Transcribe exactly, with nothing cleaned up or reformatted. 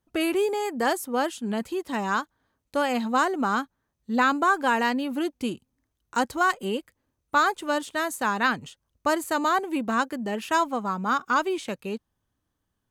પેઢીને દસ વર્ષ નથી થયા તો અહેવાલમાં લાંબા ગાળાની વૃદ્ધિ અથવા એક પાંચ વર્ષના સારાંશ પર સમાન વિભાગ દર્શાવવામાં આવી શકે.